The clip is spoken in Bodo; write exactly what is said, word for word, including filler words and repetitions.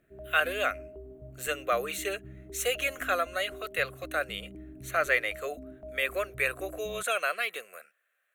आरो आं जों बावैसो चेक इन खालामनाय हटेल खथानि साजायनायखौ मेगन बेरगग' जाना नायदोंमोन।